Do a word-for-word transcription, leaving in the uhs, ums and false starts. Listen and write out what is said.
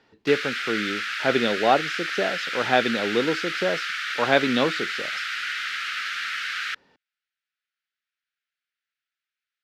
difference for you, having a lot of success or having a little success or having no success.